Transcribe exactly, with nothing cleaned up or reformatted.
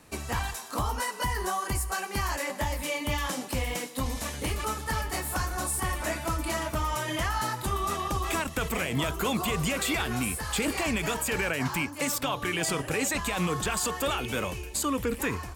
Com'è bello risparmiare, dai vieni anche tu, l'importante è farlo sempre con chi hai voglia tu. Carta Premia compie dieci anni, cerca i negozi aderenti e scopri le sorprese che hanno già sotto l'albero, solo per te.